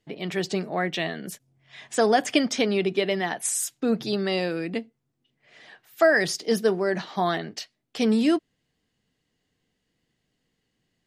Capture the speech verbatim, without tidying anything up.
interesting origins. So let's continue to get in that spooky mood. First is the word haunt. Can you